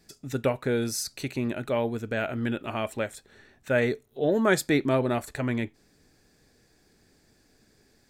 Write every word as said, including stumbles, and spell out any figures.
the Dockers kicking a goal with about a minute and a half left. They almost beat Melbourne after coming